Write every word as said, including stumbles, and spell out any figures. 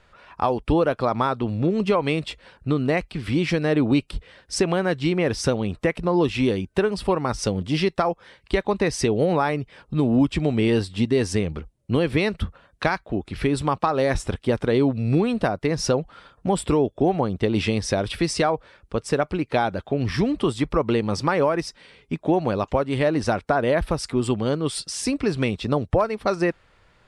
Autor aclamado mundialmente no N E C Visionary Week, semana de imersão em tecnologia e transformação digital que aconteceu online no último mês de dezembro. No evento, Kaku, que fez uma palestra que atraiu muita atenção, mostrou como a inteligência artificial pode ser aplicada a conjuntos de problemas maiores e como ela pode realizar tarefas que os humanos simplesmente não podem fazer.